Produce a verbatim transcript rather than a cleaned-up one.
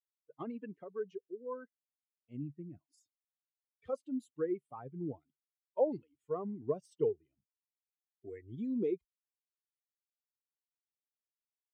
uneven coverage, or anything else. Custom Spray five in one, only from Rust-Oleum. When you make